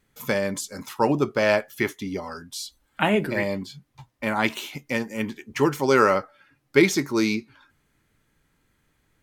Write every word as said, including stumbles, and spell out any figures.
fence and throw the bat fifty yards. I agree. And and I and, and George Valera basically